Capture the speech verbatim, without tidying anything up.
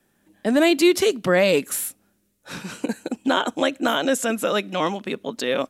And then I do take breaks. Not like not in a sense that like normal people do.